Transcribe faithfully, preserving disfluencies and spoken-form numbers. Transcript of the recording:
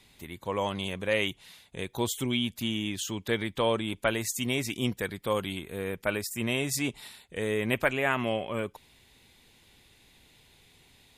i coloni ebrei eh, costruiti su territori palestinesi, in territori eh, palestinesi. Eh, ne parliamo eh,